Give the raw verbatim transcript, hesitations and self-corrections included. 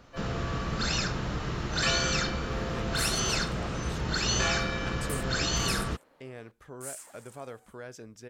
And Perez, uh, the father of Perez and Zay.